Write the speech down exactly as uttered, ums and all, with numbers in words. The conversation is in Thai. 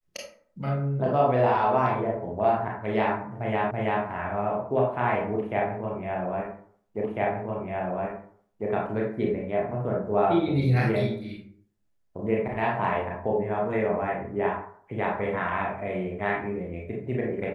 มันแล้วก็เวลาว่างเนี่ยผมก็พยายามพยายามพยายามหาว่าพวกค่ายบูตแคมป์พวกเนี้ยหรือว่าเกี่ยวกับแคมป์พวกเนี้ยหรือว่าเกี่ยวกับธุรกิจอย่างเงี้ยเพราะส่วนตัวดีผมดีนะเรียนดีดีผมเรียนคณะสายสังคมนี่ครับเลยบอกว่าอยากอยากไปหาไอ้งานอื่นอย่างเงี้ยที่ที่เป็นอีเวน